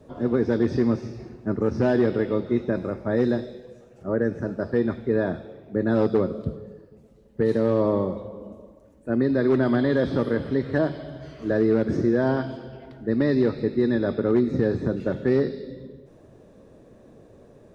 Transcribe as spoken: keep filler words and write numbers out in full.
Después ya lo hicimos en Rosario, en Reconquista, en Rafaela, ahora en Santa Fe nos queda Venado Tuerto. Pero también de alguna manera eso refleja la diversidad de medios que tiene la provincia de Santa Fe